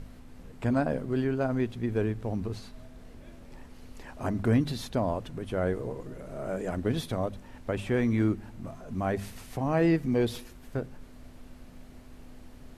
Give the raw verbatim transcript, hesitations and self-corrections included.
Can I, will you allow me to be very pompous? I'm going to start, which I, uh, I'm going to start by showing you m- my five most f-